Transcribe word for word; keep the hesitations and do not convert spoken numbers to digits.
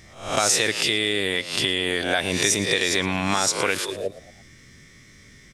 va a hacer que, que la gente se interese más por el fútbol.